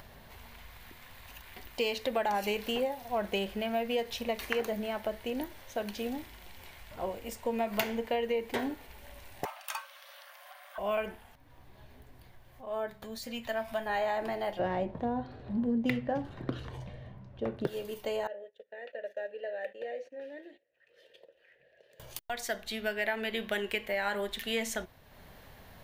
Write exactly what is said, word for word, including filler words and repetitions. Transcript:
Test बढ़ा देती है और देखने में भी अच्छी लगती है धनिया पत्ती ना सब्जी में। और इसको मैं बंद कर देती हूँ और और दूसरी तरफ बनाया है मैंने रायता बूंदी का, जो कि ये भी तैयार हो चुका है। तड़का भी लगा दिया इसमें मैंने और सब्जी वगैरह मेरी बन के तैयार हो चुकी है। सब